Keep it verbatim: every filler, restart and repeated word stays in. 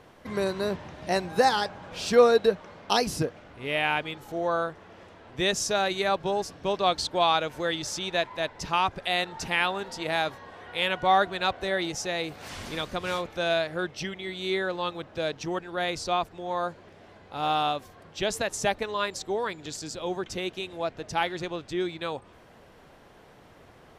And that should ice it. Yeah, I mean, for this uh, Yale Bulls, Bulldog squad of where you see that, that top-end talent, you have Anna Bargman up there, you say, you know, coming out with uh, her junior year along with uh, Jordan Ray, sophomore. Uh, just that second line scoring just is overtaking what the Tigers able to do. You know,